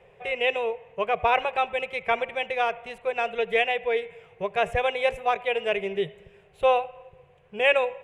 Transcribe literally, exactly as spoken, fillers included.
నేను ఒక ఫార్మా కంపెనీకి కమిట్మెంట్గా తీసుకొని అందులో జాయిన్ అయిపోయి ఒక సెవెన్ ఇయర్స్ వర్క్ చేయడం జరిగింది. సో నేను